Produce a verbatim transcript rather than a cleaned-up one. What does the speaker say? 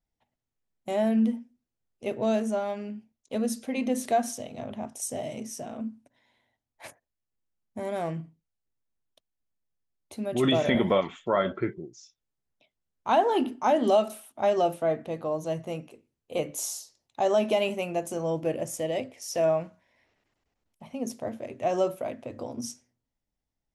And it was um it was pretty disgusting, I would have to say. So I don't know. Too much What do you think butter. about fried pickles? I like I love I love fried pickles. I think it's I like anything that's a little bit acidic, so I think it's perfect. I love fried pickles.